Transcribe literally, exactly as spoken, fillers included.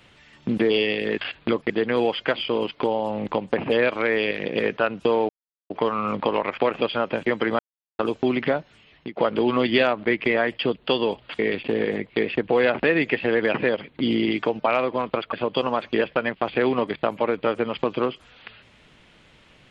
de lo que de nuevos casos con, con P C R, eh, tanto con, con los refuerzos en atención primaria de salud pública, y cuando uno ya ve que ha hecho todo que se, que se puede hacer y que se debe hacer, y comparado con otras comunidades autónomas que ya están en fase uno, que están por detrás de nosotros,